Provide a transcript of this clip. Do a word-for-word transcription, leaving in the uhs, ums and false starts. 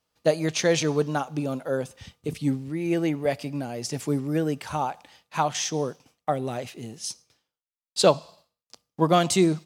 that your treasure would not be on earth if you really recognized, if we really caught how short our life is. So we're going to